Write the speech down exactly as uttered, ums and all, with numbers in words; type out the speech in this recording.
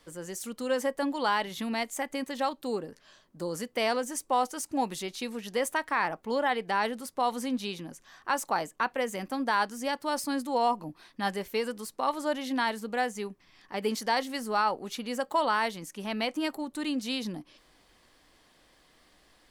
As estruturas retangulares de um metro e setenta de altura, doze telas expostas com o objetivo de destacar a pluralidade dos povos indígenas, as quais apresentam dados e atuações do órgão na defesa dos povos originários do Brasil. A identidade visual utiliza colagens que remetem à cultura indígena